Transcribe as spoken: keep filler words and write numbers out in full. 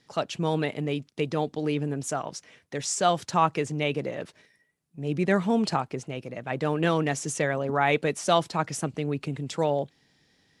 clutch moment and they they don't believe in themselves. Their self-talk is negative. Maybe their home talk is negative. I don't know necessarily, right? But self-talk is something we can control.